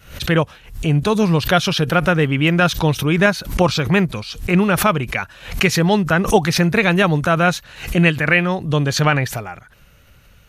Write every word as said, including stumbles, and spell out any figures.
Pero en todos los casos se trata de viviendas construidas por segmentos, en una fábrica, que se montan o que se entregan ya montadas en el terreno donde se van a instalar.